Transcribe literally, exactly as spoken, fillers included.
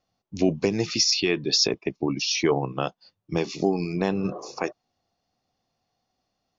vous bénéficiez de cette évolution, mais vous n'en faites